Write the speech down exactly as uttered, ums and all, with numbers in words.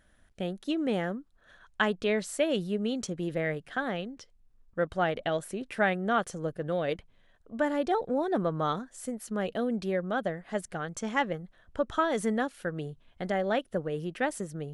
"Thank you, ma'am. I dare say you mean to be very kind," replied Elsie, trying not to look annoyed. "But I don't want a mamma, since my own dear mother has gone to heaven. Papa is enough for me, and I like the way he dresses me."